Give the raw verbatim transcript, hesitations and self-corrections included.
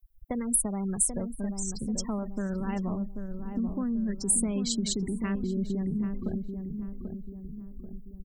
Then I said I must go first and tell of her arrival, imploring her to say she should be happy with young Heathcliff.